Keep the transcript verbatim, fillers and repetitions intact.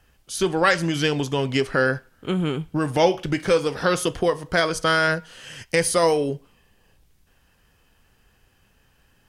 Civil Rights Museum was going to give her mm-hmm. revoked because of her support for Palestine. And so